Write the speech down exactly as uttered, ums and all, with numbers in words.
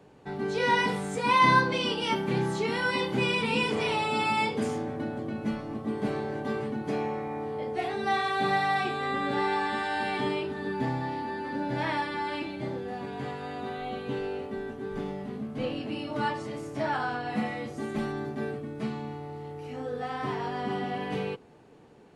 Just tell me if it's true, if it isn't. Then lie, lie, lie, lie. Baby, watch the stars collide.